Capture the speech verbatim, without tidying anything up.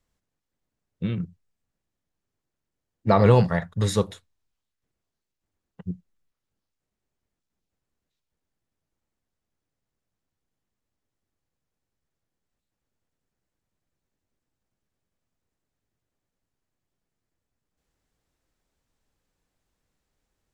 امم. اللي عملوها معاك بالظبط.